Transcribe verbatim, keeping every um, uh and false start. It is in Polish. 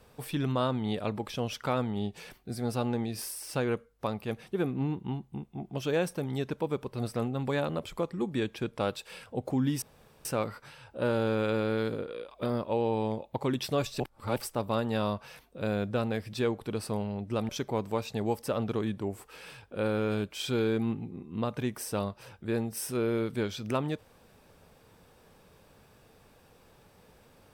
filmami albo książkami związanymi z cyberpunkiem. Nie wiem, m- m- może ja jestem nietypowy pod tym względem, bo ja na przykład lubię czytać o kulisach, e, e, o okolicznościach powstawania e, danych dzieł, które są dla mnie, na przykład właśnie Łowcy Androidów e, czy Matrixa, więc e, wiesz, dla mnie